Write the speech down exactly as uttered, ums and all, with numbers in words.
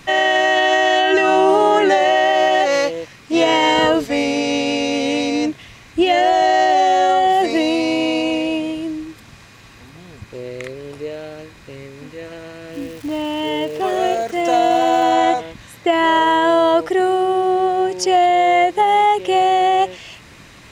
lule eu vin, eu vin. Pendial, pendial, departe stă o cruce veche